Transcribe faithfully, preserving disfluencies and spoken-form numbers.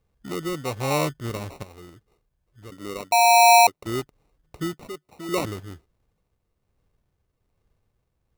मुझे बहुत निराशा हुई जब मेरा पेट ठीक से फूला नहीं।